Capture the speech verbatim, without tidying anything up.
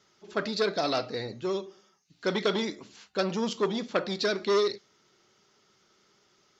फटीचर कहलाते हैं, जो कभी कभी कंजूस को भी फटीचर के